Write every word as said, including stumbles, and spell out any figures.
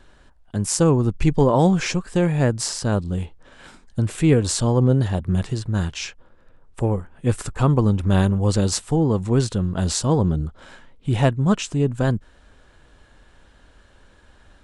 And so the people all shook their heads sadly, and feared Solomon had met his match. For if the Cumberland man was as full of wisdom as Solomon, he had much the advantage.